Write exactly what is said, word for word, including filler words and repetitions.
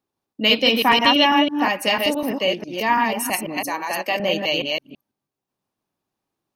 你哋快啲啦，大姐夫佢哋而家喺石門站等緊你哋